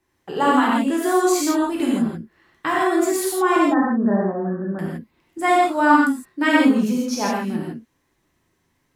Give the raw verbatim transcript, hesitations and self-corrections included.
लामानि गोजौसिनाव फैदोंमोन आरो मोनसे समायना जिंगा मोनदोंमोन जायखौ आं नायनो मिजिंथियाखैमोन।